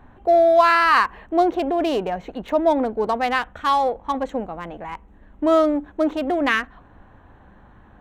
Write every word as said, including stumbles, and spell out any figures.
กูว่ามึงคิดดูดิเดี๋ยวอีกชั่วโมงหนึ่งกูต้องไปนั่งเข้าห้องประชุมกับมันอีกแล้วมึงมึงคิดดูนะ